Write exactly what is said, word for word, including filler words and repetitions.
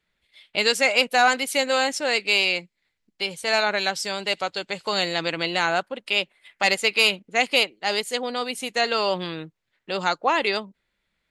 Entonces estaban diciendo eso de que de esa era la relación de Pato el Pez con el- la mermelada, porque parece que, ¿sabes qué? A veces uno visita los, mm, los acuarios